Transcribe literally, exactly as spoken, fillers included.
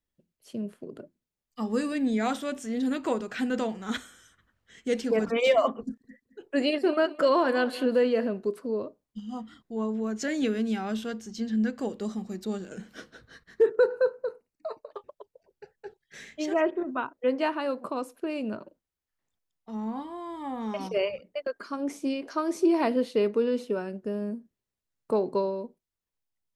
幸福的。哦，我以为你要说紫禁城的狗都看得懂呢，也挺也会做没有，紫禁城的狗好像吃的也很不错。哦，我我真以为你要说紫禁城的狗都很会做人，应该是吧？人家还有 cosplay 呢。那哦，谁，那个康熙，康熙还是谁，不是喜欢跟狗狗？